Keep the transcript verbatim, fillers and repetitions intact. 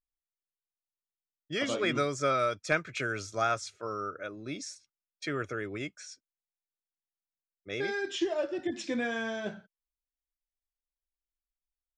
Usually those uh, temperatures last for at least two or three weeks. Maybe. Eh, I think it's gonna.